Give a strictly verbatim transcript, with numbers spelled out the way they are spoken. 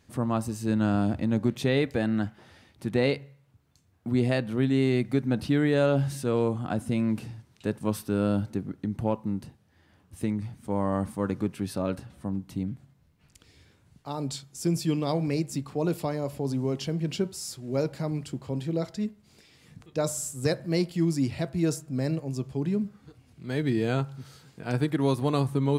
from us is in a in a good shape, and today we had really good material, so I think that was the the important thing for for the good result from the team. And since you now made the qualifier for the World Championships, welcome to Kontiolahti. Does that make you the happiest man on the podium? Maybe, yeah. I think it was one of the most